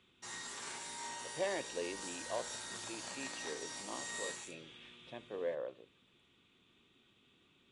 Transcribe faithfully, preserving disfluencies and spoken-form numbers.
Apparently, the Alt-C feature is not working temporarily.